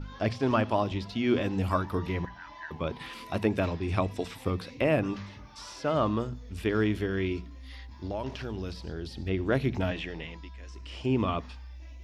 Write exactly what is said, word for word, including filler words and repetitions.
I extend my apologies to you and the hardcore gamer, but I think that'll be helpful for folks. And some very, very long-term listeners may recognize your name because it came up